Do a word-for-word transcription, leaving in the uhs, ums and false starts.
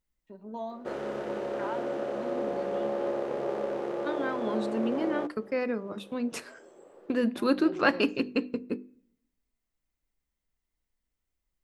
Longe da casa, longe da minha. Não, não, longe da minha não, que eu quero, eu gosto muito. Da tua, tudo bem.